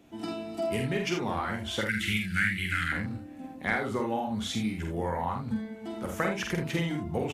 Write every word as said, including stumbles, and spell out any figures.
In mid-July seventeen ninety-nine, as the long siege wore on, the French continued boasting